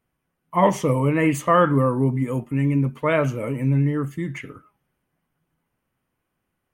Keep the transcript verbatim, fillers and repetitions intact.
Also, an Ace Hardware will be opening in the plaza in the near future.